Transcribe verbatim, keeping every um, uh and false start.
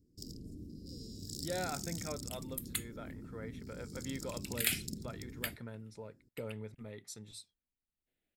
Yeah, I think I'd I'd love to do that in Croatia. But have, have you got a place that you'd recommend, like going with mates and just